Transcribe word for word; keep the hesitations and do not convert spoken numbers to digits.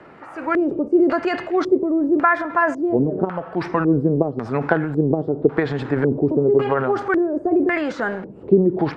Sigurisht, po cili do t'jetë kushti për Lulzim Bashën pas zgjedhjeve? Po nuk ka më kusht për Lulzim Bashën, se nuk ka Lulzim Bashën të peshen që t'i vim kushtin e për të bërë. Po si kemi kusht për Sali Berishën? Kemi kusht